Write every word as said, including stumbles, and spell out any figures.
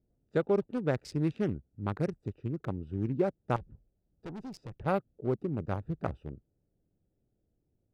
ژےٚ کوٚرُتھ نہٕ ویکسِنیشن مگر ژےٚ چھُے نہٕ کمزوری یا تپھ ژےٚ گوژھی سٮ۪ٹھاہ قوتِ مدافعت آسُن۔